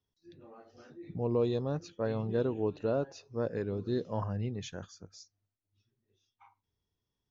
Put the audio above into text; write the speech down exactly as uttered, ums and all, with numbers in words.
ملایمت بیانگر قدرت و ارادهی آهنین شخص است.